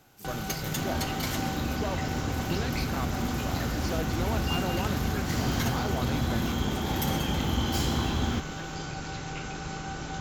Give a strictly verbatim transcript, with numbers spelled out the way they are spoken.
in front of the same judge. So the next conference trial decides, you know what, I don't want a jury trial. I want a bench trial.